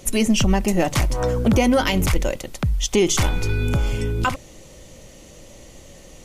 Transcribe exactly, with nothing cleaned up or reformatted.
Wesen schon mal gehört hat und der nur eins bedeutet: Stillstand. Aber